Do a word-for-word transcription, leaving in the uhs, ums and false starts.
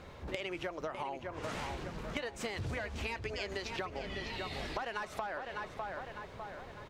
The enemy jungle, they're home. Jungle, they're home. Get a tent. We are camping in this jungle. Light a nice fire. Light a nice fire.